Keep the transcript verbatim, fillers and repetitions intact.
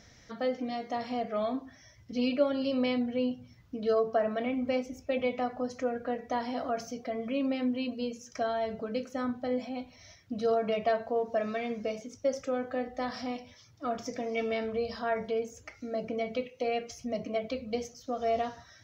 Examples में आता है रोम, रीड ओनली मेमोरी जो परमानेंट बेसिस पे डेटा को स्टोर करता है, और सेकेंडरी मेमोरी भी इसका एक गुड एग्जांपल है जो डेटा को परमानेंट बेसिस पे स्टोर करता है। और secondary memory hard disk, magnetic tapes, magnetic discus वगैरह